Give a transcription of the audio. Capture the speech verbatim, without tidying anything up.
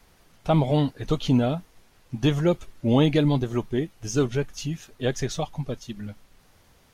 Tamron et Tokina développent ou ont également développé des objectifs et accessoires compatibles.